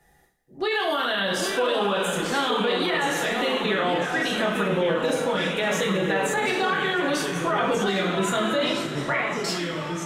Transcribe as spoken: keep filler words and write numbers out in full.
We don't want to spoil what's to come, but yes, I think we are all pretty comfortable at this point guessing that that second Doctor was probably onto something. Right.